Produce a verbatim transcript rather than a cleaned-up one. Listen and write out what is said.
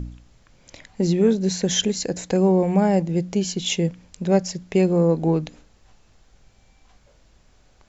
звезды сошлись от второго мая две тысячи двадцать первого года